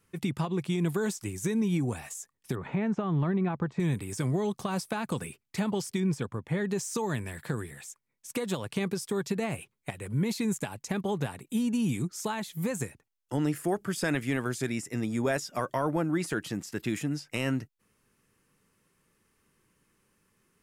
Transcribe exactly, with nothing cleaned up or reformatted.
fifty public universities in the U S Through hands-on learning opportunities and world-class faculty, Temple students are prepared to soar in their careers. Schedule a campus tour today at admissions.temple.edu slash visit. Only four percent of universities in the U S are R one research institutions, and